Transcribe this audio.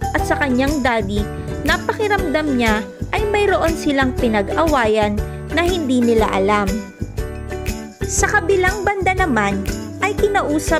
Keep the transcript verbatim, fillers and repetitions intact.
at sa kanyang daddy na pakiramdam niya ay mayroon silang pinag-awayan na hindi nila alam. Sa kabilang banda naman ay kinausap